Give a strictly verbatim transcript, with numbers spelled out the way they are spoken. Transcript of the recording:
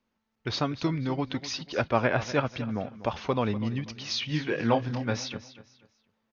Le symptôme neurotoxique apparaît assez rapidement, parfois dans les minutes qui suivent l'envenimation.